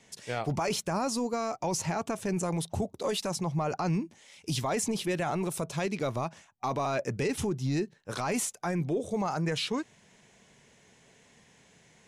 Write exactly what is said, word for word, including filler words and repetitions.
Ja. Wobei ich da sogar aus Hertha-Fan sagen muss, guckt euch das nochmal an. Ich weiß nicht, wer der andere Verteidiger war, aber Belfodil reißt einen Bochumer an der Schulter.